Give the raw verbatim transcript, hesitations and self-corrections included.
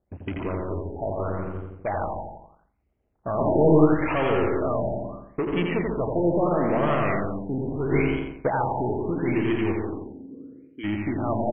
equals hovering down. Uh, or color. Um, so each of the horizontal lines include the actual individual. You see how